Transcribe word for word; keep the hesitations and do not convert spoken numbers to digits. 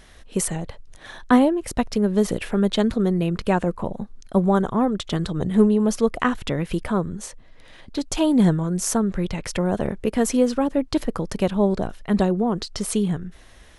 he said. "I am expecting a visit from a gentleman named Gathercole, a one-armed gentleman whom you must look after if he comes. Detain him on some pretext or other, because he is rather difficult to get hold of, and I want to see him."